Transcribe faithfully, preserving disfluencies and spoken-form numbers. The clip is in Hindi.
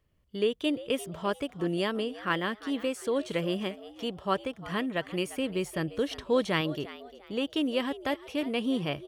लेकिन इस भौतिक दुनिया में हालांकि वे सोच रहे हैं कि भौतिक धन रखने से वे संतुष्ट हो जाएंगे, लेकिन यह तथ्य नहीं है।